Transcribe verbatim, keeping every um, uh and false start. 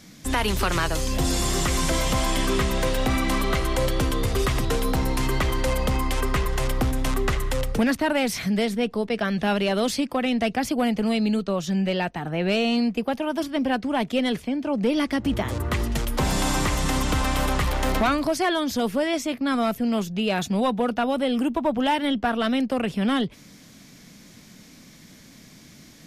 Estar informado. Buenas tardes, desde COPE Cantabria, dos y cuarenta y casi cuarenta y nueve minutos de la tarde, veinticuatro grados de temperatura aquí en el centro de la capital. Juan José Alonso fue designado hace unos días nuevo portavoz del Grupo Popular en el Parlamento Regional.